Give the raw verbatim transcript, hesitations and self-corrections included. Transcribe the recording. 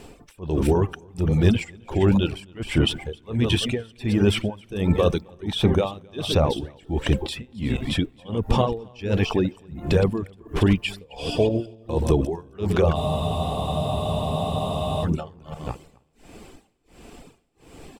for the work of the ministry according to the Scriptures. Let me just guarantee you this one thing. By the grace of God, this outreach will continue to unapologetically endeavor to preach the whole of the Word of God.